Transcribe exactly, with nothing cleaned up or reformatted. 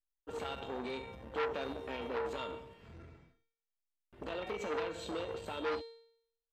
साथ होंगे total and exam. गलती संघर्ष में शामिल